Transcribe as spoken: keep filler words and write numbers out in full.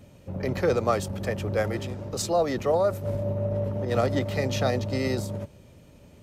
incur the most potential damage. The slower you drive, you know, you can change gears